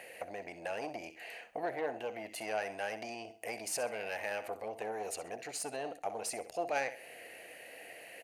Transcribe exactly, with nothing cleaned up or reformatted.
maybe ninety. Over here in W T I, ninety, eighty-seven and a half are both areas I'm interested in. I want to see a pullback